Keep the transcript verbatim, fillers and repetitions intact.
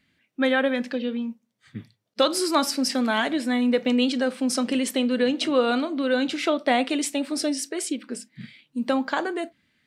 Melhor evento que eu já vim. Todos os nossos funcionários, né, independente da função que eles têm durante o ano, durante o Showtech, eles têm funções específicas. Então, cada detalhe